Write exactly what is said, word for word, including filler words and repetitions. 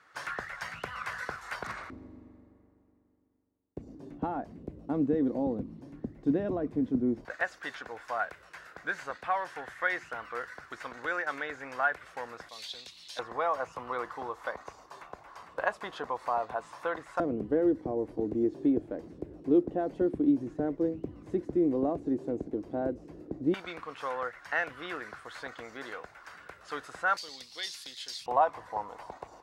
Hi, I'm David Olin. Today I'd like to introduce the S P five five. This is a powerful phrase sampler with some really amazing live performance functions as well as some really cool effects. The S P five five has thirty-seven very powerful D S P effects, loop capture for easy sampling, sixteen velocity sensitive pads, D-beam controller and V-Link for syncing video. So it's a sampler with great features for live performance.